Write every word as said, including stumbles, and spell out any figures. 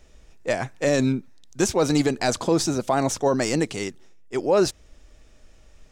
Yeah, and this wasn't even as close as the final score may indicate. It was